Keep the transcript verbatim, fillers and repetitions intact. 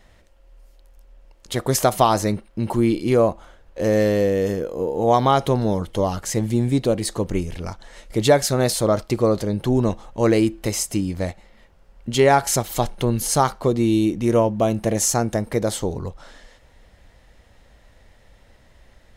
c'è questa fase in, in cui io eh, ho amato molto Axe e vi invito a riscoprirla, che J-Ax non è solo articolo trentuno o le hit estive. J-Ax ha fatto un sacco di, di roba interessante anche da solo.